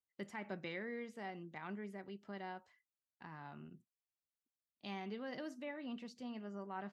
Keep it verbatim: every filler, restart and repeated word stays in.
the type of barriers and boundaries that we put up. Um, and it was, it was very interesting. It was a lot of